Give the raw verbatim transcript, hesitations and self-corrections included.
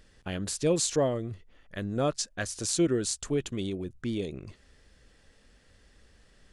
I am still strong, and not, as the suitors twit me with being.